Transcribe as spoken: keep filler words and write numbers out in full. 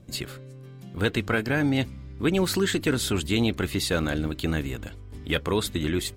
В этой программе вы не услышите рассуждений профессионального киноведа. Я просто делюсь